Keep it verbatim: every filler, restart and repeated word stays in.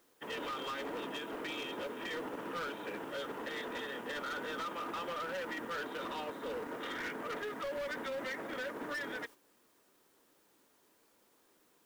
in my life was just being a fearful person, and and, and, and, I, and I'm, a, I'm a heavy person also. I just don't want to go back to that prison.